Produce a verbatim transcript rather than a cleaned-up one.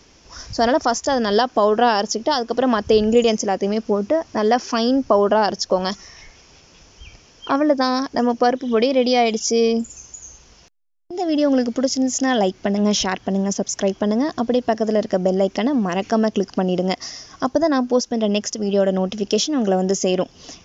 So அதனால் first அதை நல்லா பவுடராக அரைச்சிக்கிட்டு அதுக்கப்புறம் மற்ற இன்க்ரீடியன்ட்ஸ் எல்லாத்தையுமே போட்டு நல்லா ஃபைன் பவுடராக அரைச்சிக்கோங்க. அவ்வளோதான், நம்ம பருப்பு பொடி ரெடி ஆகிடுச்சு. இந்த வீடியோ உங்களுக்கு பிடிச்சிருந்துச்சுன்னா லைக் பண்ணுங்கள், ஷேர் பண்ணுங்கள், சப்ஸ்கிரைப் பண்ணுங்கள். அப்படியே பக்கத்தில் இருக்க பெல் ஐக்கானை மறக்காமல் கிளிக் பண்ணிவிடுங்க. அப்போ தான் நான் போஸ்ட் பண்ணுற நெக்ஸ்ட் வீடியோட நோட்டிஃபிகேஷன் உங்களை வந்து சேரும்.